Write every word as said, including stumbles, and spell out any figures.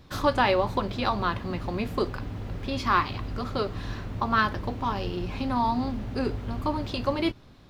เข้าใจว่าคนที่เอามาทำไมเขาไม่ฝึกอ่ะพี่ชายอ่ะก็คือเอามาแต่ก็ปล่อยให้น้องอึแล้วก็บางทีก็ไม่ได้